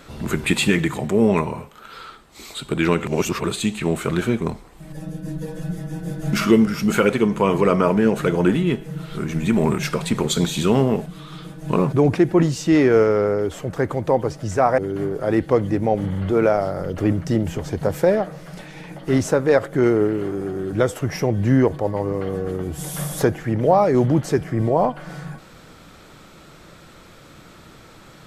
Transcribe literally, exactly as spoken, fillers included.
Vous faites piétiner avec des crampons, alors... C'est pas des gens avec le broche de plastique qui vont faire de l'effet, quoi. Je, comme, je me fais arrêter comme pour un vol à main armée en flagrant délit. Je me dis, bon, je suis parti pour cinq six ans... Voilà. Donc les policiers euh, sont très contents parce qu'ils arrêtent euh, à l'époque des membres de la Dream Team sur cette affaire. Et il s'avère que euh, l'instruction dure pendant euh, sept huit mois et au bout de sept huit mois,